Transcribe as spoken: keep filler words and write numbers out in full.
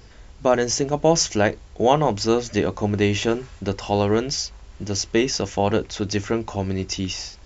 but in Singapore's flag one observes the accommodation the tolerance the space afforded to different communities